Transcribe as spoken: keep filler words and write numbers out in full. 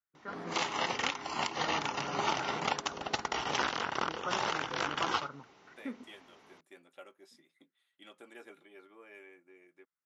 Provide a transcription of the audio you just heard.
Te entiendo, te entiendo, claro que sí. Y no tendrías el riesgo de, de, de